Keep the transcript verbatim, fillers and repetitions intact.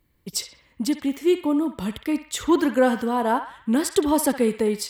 अछि जे पृथ्वी कोनो भटकैत क्षुद्र ग्रह द्वारा नष्ट भऽ सकैत अछि।